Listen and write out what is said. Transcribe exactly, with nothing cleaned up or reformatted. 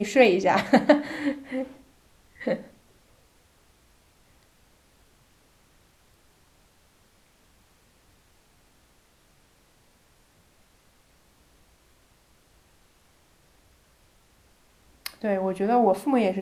睡一下。对，我觉得我父母也是